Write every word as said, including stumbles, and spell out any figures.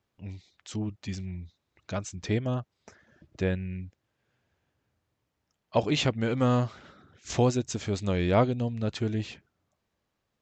zu diesem ganzen Thema, denn auch ich habe mir immer Vorsätze fürs neue Jahr genommen natürlich